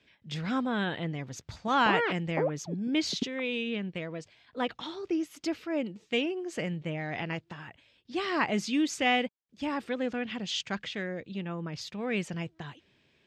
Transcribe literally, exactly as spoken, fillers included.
drama and there was plot and there was mystery and there was like all these different things in there. And I thought, yeah, as you said, yeah, I've really learned how to structure, you know, my stories. And I thought,